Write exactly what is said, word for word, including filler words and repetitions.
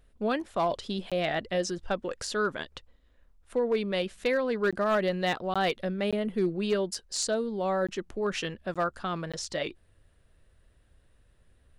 one fault he had as a public servant, for we may fairly regard in that light a man who wields so large a portion of our common estate.